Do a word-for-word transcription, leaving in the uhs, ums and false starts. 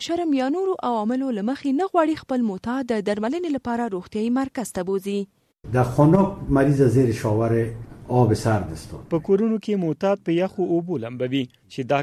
شرم یا نورو عواملو له مخې نه غواړي خپل معتاد د درملنې لپاره روغتیایي مرکز ته بوځي. در خنک مریض زیر شاور آب سرد است. په کورونو کې معتاد په یخو اوبو لمبوي چې دا